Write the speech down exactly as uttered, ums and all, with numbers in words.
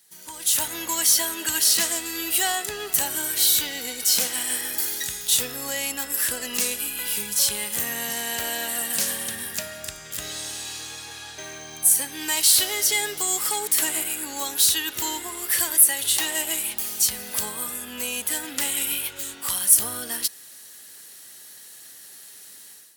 我穿过相隔深远的时间，只为能和你遇见。怎奈时间不后退，往事不可再追，见过你的美化作了